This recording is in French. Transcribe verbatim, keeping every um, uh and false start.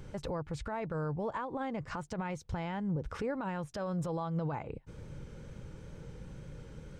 or prescriber will outline a customized plan with clear milestones along the way.